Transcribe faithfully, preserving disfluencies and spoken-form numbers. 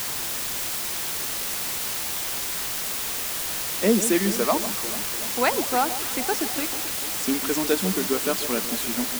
Hey, salut, ça va? Ouais, et toi? C'est quoi ce truc? C'est une présentation que je dois faire sur la transfusion.